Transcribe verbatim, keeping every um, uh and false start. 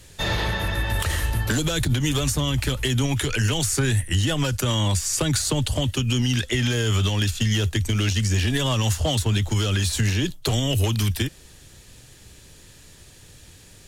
Le bac deux mille vingt-cinq est donc lancé hier matin. cinq cent trente-deux mille élèves dans les filières technologiques et générales en France ont découvert les sujets tant redoutés